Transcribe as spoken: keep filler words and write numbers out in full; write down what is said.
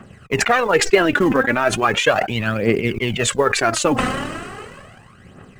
It's kind of like Stanley Kubrick and Eyes Wide Shut. You know, it, it just works out so